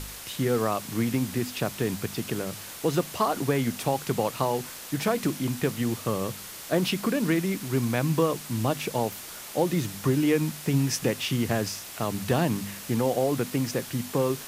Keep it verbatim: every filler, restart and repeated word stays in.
tear up reading this chapter in particular was the part where you talked about how you tried to interview her and she couldn't really remember much of all these brilliant things that she has um, done, you know, all the things that people